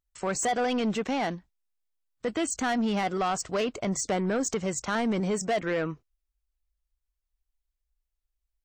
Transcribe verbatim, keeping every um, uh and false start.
for settling in Japan. But this time he had lost weight and spent most of his time in his bedroom.